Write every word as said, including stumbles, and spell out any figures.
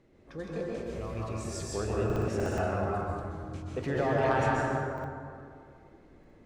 Drink it. You don't need to squirt it in. If your dog has